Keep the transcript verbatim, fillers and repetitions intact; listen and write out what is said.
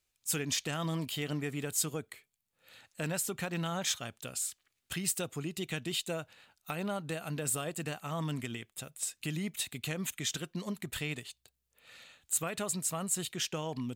Zu den Sternen kehren wir wieder zurück. Ernesto Cardenal schreibt das. Priester, Politiker, Dichter, einer, der an der Seite der Armen gelebt hat, geliebt, gekämpft, gestritten und gepredigt. zwanzig zwanzig gestorben mit